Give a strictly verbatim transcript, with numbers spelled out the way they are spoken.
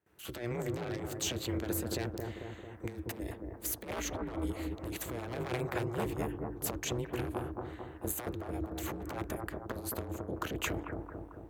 Tutaj mówi dalej w trzecim wersecie: Gdy Ty wspierasz ubogich, niech Twoja lewa ręka nie wie, co czyni prawa. Zadbaj, aby Twój udatek pozostał w ukryciu.